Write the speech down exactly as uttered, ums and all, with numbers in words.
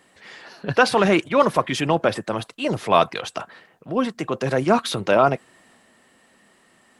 Tässä oli, hei, Jonfa kysyi nopeasti tämmöistä inflaatiosta. Voisitteko tehdä jakson tai ainakin